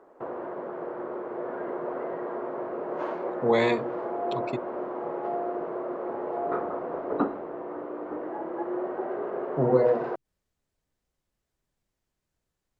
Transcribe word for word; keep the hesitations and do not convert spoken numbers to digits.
Ouais, OK. Ouais.